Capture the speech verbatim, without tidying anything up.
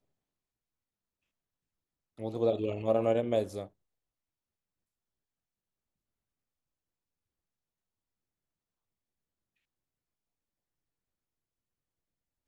Quanto potrà durare? Un'ora, un'ora e mezza?